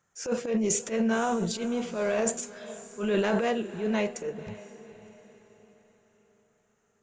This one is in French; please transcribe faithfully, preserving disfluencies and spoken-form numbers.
Saxophoniste ténor Jimmy Forrest pour le label United.